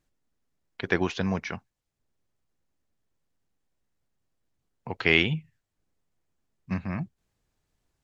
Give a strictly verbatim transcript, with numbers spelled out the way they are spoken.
que te gusten mucho. Ok. Ujú.